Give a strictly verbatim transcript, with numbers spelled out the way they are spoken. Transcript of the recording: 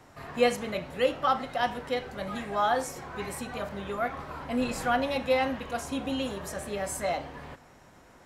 He has been a great public advocate when he was with the City of New York, and he is running again because he believes, as he has said,